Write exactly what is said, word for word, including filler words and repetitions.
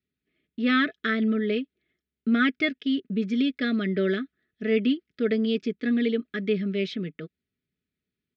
യാർ Anmulle, matter കി ബിജ്ലി കാ Mandola, ready തുടങ്ങിയ ചിത്രങ്ങളിലും അദ്ദേഹം വേഷമിട്ടു.